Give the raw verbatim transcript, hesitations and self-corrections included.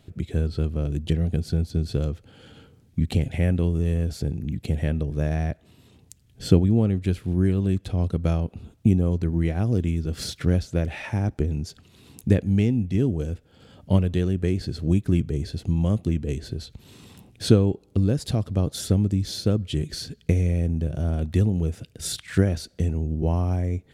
because of uh, the general consensus of you can't handle this and you can't handle that. So we want to just really talk about, you know, the realities of stress that happens that men deal with on a daily basis, weekly basis, monthly basis. So let's talk about some of these subjects and uh, dealing with stress and why